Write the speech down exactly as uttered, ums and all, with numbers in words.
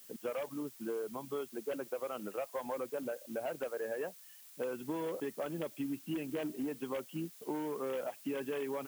جرابلوس لمنبوج لقال لك دفران الرقم ولا قال لهر دفره هيا زبو قانون بي وي سي قال هي جواكي و احتياجات